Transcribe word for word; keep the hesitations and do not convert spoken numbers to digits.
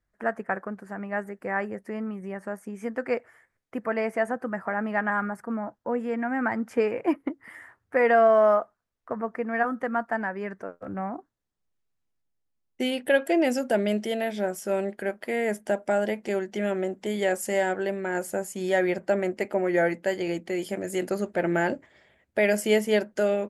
platicar con tus amigas de que, ay, estoy en mis días o así. Siento que, tipo, le decías a tu mejor amiga nada más como, oye, no me manché, pero como que no era un tema tan abierto, ¿no? Sí, creo que en eso también tienes razón. Creo que está padre que últimamente ya se hable más así abiertamente como yo ahorita llegué y te dije me siento súper mal, pero sí es cierto